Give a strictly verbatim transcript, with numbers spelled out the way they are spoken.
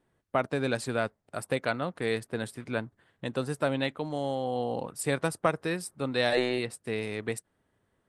parte de la ciudad azteca, ¿no? Que es Tenochtitlan. Entonces también hay como ciertas partes donde hay este